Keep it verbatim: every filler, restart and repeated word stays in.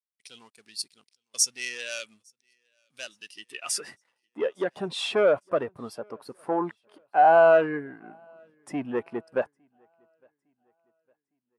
Klanorka bryr sig knappt. Alltså det är um, väldigt lite. Alltså, jag, jag kan köpa det på något sätt också. Folk är tillräckligt vett